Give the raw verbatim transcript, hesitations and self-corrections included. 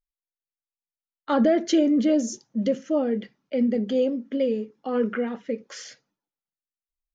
Other changes differed in the gameplay or graphics.